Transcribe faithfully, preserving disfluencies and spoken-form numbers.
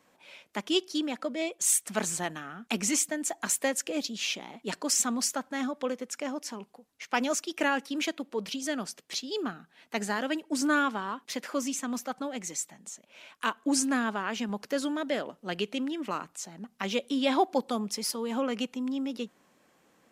tak je tím jakoby stvrzená existence Aztécké říše jako samostatného politického celku. Španělský král tím, že tu podřízenost přijímá, tak zároveň uznává předchozí samostatnou existenci. A uznává, že Moctezuma byl legitimním vládcem a že i jeho potomci jsou jeho legitimními děti.